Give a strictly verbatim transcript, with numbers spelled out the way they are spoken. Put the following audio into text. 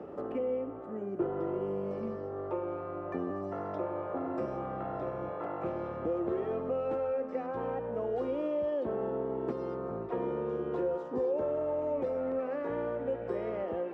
came through to me. The river got no wind, just roll around the bend.